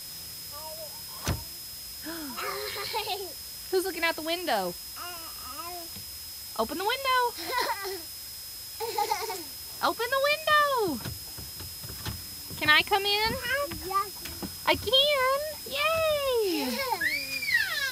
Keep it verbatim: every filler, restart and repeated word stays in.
Who's looking out the window? Open the window. Open the window. Can I come in? I can. Yay!